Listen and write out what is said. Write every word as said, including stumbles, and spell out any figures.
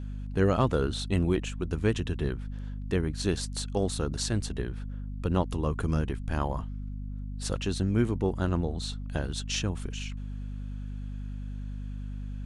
There are others in which, with the vegetative, there exists also the sensitive, but not the locomotive power, such as immovable animals as shellfish.